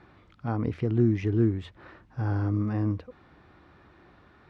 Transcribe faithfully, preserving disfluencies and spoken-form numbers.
Um, if you lose, you lose. Um, and